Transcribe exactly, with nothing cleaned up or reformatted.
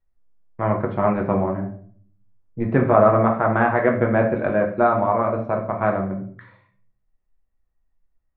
لا ما كانتش عندي طبعا يعني. دي تنفع؟ انا مع- معايا حاجات بمئات الالاف. لا ما اعرف، لسه عارفها حالا منك.